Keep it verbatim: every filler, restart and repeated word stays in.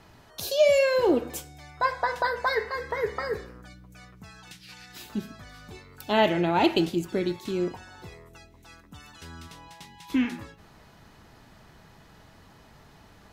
Cute! Bark, bark, bark, bark, bark, bark, bark. I don't know, I think he's pretty cute. Hmm.